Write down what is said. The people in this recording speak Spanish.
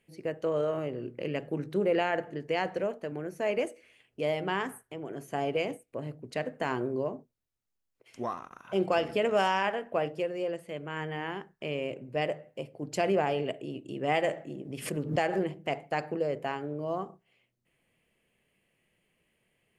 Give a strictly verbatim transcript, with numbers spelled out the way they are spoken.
música, todo, el- el- la cultura, el arte, el teatro está en Buenos Aires y además en Buenos Aires podés escuchar tango en ¡Guau! ¡Qué cualquier lindo! bar, cualquier día de la semana, eh, ver, escuchar y bailar y, y ver y disfrutar de un espectáculo de tango